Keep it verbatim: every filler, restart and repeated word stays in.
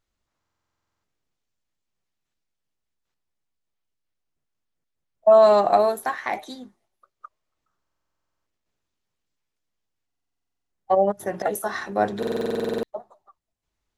اه اه صح اكيد. اه تصدقي صح برضو.